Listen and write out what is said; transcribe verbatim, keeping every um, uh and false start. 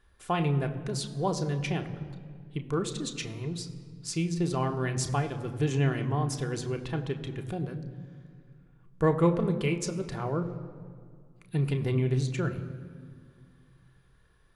Finding that this was an enchantment, he burst his chains, seized his armor in spite of the visionary monsters who attempted to defend it, broke open the gates of the tower, and continued his journey.